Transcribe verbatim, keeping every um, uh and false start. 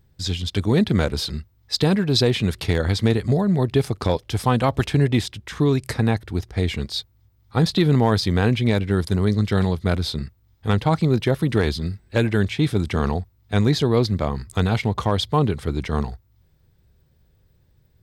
decisions to go into medicine, standardization of care has made it more and more difficult to find opportunities to truly connect with patients. I'm Stephen Morrissey, managing editor of the New England Journal of Medicine, and I'm talking with Jeffrey Drazen, editor-in-chief of the journal, and Lisa Rosenbaum, a national correspondent for the journal.